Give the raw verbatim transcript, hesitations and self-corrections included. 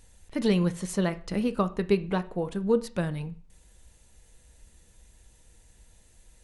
Fiddling with the selector, he got the big Blackwater woods burning.